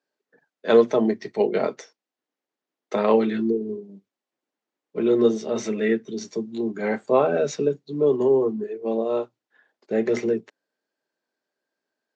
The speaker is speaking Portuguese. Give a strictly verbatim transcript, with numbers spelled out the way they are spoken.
Ela tá muito empolgada. Tá olhando olhando as as letras em todo lugar, fala: "Ah, essa é a letra do meu nome", aí vai lá, pega as letras.